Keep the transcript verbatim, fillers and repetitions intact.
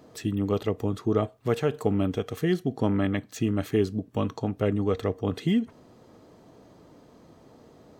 nyugatra pont hu-ra, vagy hagyj kommentet a Facebookon, melynek címe facebook pont com per nyugatra pont hi.